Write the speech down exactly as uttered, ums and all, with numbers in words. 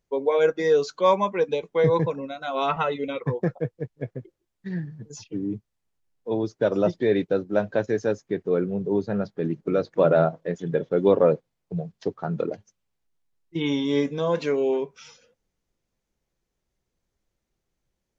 Pongo a ver videos cómo aprender fuego con una navaja y una roca. Sí, Sí. O buscar las sí, piedritas blancas esas que todo el mundo usa en las películas para encender fuego, ra- como chocándolas. y no, yo,